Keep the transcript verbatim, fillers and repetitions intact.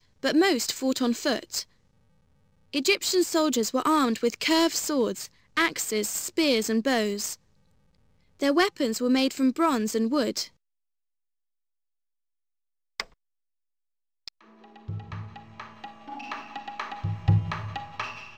but most fought on foot. Egyptian soldiers were armed with curved swords, axes, spears and bows. Their weapons were made from bronze and wood.